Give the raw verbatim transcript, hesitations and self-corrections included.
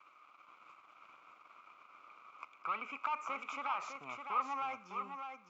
Квалификация вчерашняя. Формула один.